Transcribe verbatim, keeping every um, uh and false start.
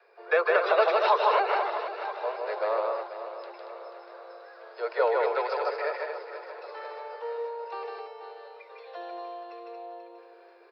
내가 그냥 가가지고 확 어, 내가 여기가 어렵다고 생각해.